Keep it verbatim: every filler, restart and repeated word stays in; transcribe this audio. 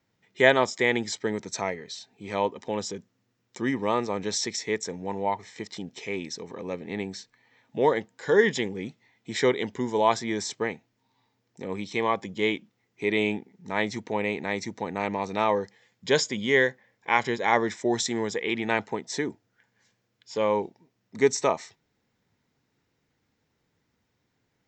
He had an outstanding spring with the Tigers. He held opponents to three runs on just six hits and one walk with fifteen Ks over eleven innings. More encouragingly, he showed improved velocity this spring. You know, he came out the gate hitting ninety-two point eight, ninety-two point nine miles an hour just a year after his average four-seamer was at eighty-nine point two. So, good stuff.